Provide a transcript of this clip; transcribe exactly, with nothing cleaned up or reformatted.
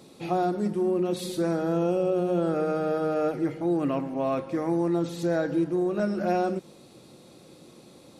الحامدون السائحون الراكعون الساجدون الآمنون